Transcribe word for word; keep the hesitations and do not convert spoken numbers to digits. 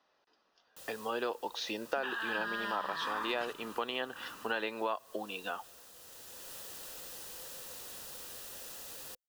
El modelo occidental y una mínima racionalidad imponían una lengua única.